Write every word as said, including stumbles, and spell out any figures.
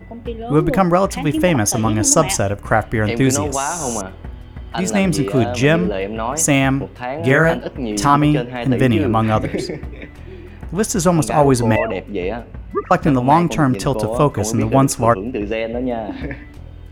who have become relatively famous among a subset of craft beer enthusiasts. These names include Jim, Sam, Garrett, Tommy, and Vinny, among others. The list is almost always a male, reflecting the long-term tilt of focus in the once large